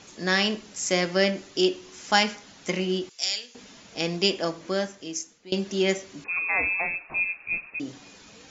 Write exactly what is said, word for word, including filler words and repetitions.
nine seven eight five three L and date of birth is twentieth January.